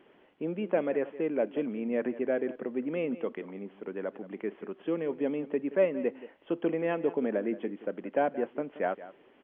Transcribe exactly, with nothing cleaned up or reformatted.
Invita Maria Stella Gelmini a ritirare il provvedimento, che il Ministro della Pubblica Istruzione ovviamente difende, sottolineando come la legge di stabilità abbia stanziato